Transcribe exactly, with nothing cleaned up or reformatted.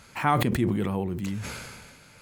How can people get a hold of you?